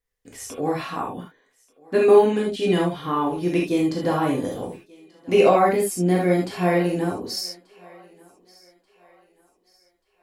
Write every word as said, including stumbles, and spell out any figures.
or how. The moment you know how, you begin to die a little. The artist never entirely knows.